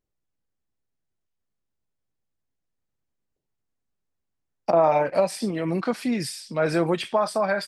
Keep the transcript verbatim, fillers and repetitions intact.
Ah, assim, eu nunca fiz, mas eu vou te passar o resto